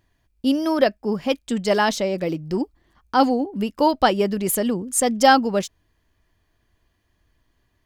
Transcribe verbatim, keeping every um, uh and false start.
ಇನ್ನೂರಕ್ಕೂ ಹೆಚ್ಚು ಜಲಾಶಯಗಳಿದ್ದು, ಅವು ವಿಕೋಪ ಎದುರಿಸಲು ಸಜ್ಜಾಗುವಷ್ಟು